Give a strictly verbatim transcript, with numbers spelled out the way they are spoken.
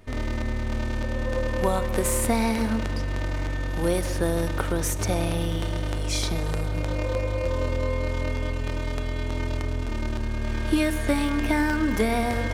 Walk the sand with a crustacean. You think I'm dead,